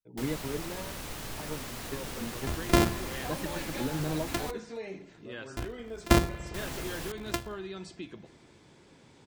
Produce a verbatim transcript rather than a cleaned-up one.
وهي كويرنا حاجه بس الفكره كلها ان انا لو Yes. We're doing this for yes, we are doing this for the unspeakable.